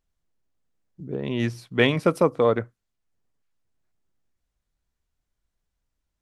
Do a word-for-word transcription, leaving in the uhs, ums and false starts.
Bem isso, bem satisfatório.